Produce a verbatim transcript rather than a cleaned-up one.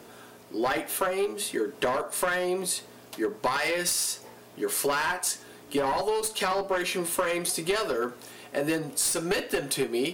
light frames, your dark frames, your bias, your flats. Get all those calibration frames together and then submit them to me